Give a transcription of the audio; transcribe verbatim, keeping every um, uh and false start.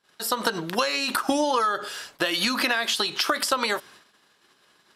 Something way cooler that you can actually trick some of your